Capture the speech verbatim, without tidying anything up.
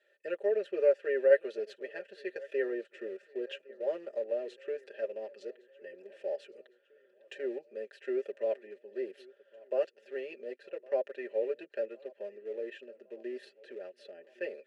In accordance with our three requisites, we have to seek a theory of truth, which, one, allows truth to have an opposite, namely falsehood, two, makes truth a property of beliefs, but, three, makes it a property wholly dependent upon the relation of the beliefs to outside things.